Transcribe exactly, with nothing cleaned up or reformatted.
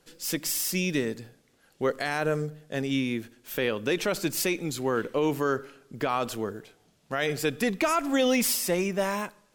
succeeded where Adam and Eve failed. They trusted Satan's word over God's word, right? He said, did God really say that?